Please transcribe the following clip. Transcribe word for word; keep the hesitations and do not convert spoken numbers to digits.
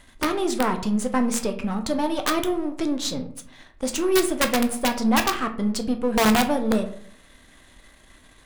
Annie's writings, if I mistake not, are merely idle inventions, the stories of events that never happened to people who never lived.